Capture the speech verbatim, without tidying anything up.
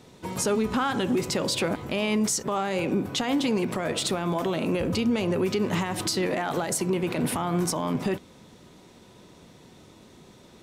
So we partnered with Telstra, and by changing the approach to our modelling, it did mean that we didn't have to outlay significant funds on purchasing